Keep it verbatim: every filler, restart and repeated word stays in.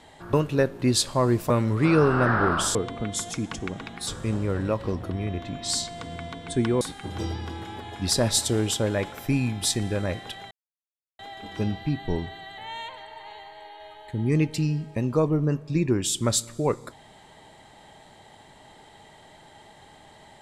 Don't let these horrifying real numbers or constituents in your local communities. To your disasters are like thieves in the night. When people, community, and government leaders must work